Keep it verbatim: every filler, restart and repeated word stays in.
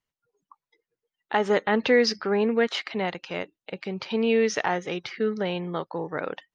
As it enters Greenwich, Connecticut, it continues as a two-lane local road.